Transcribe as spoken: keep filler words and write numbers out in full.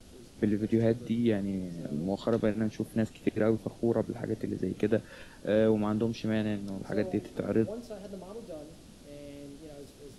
في الفيديوهات دي. يعني مؤخرا بقينا نشوف ناس كتير قوي فخورة بالحاجات اللي زي كده، آه وما عندهمش مانع انه الحاجات دي تتعرض.